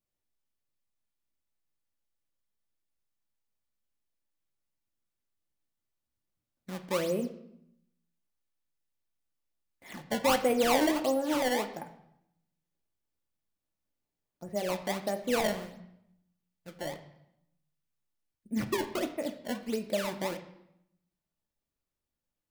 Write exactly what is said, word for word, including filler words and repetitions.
Ok. O sea, te llevan las hojas a la boca. O sea, la sensación. Ok. Explícame pues.